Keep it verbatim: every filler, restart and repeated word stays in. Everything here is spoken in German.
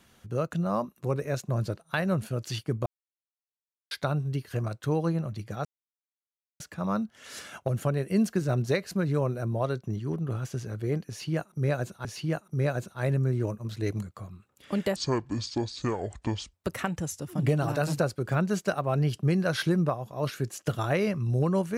Birkenau wurde erst neunzehnhunderteinundvierzig gebaut, standen die Krematorien und die Gaskammern. Und von den insgesamt sechs Millionen ermordeten Juden, du hast es erwähnt, ist hier mehr als, ist hier mehr als eine Million ums Leben gekommen. Und deshalb ist das ja auch das bekannteste von den Genau, Lagern. Das ist das bekannteste, aber nicht minder schlimm war auch Auschwitz drei, Monowitz.